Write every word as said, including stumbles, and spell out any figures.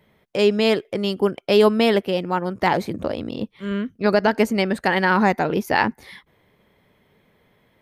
ei, mel, niin kun, ei ole melkein, vaan on täysin toimii. Mm. Jonka takia sinne ei myöskään enää haeta lisää.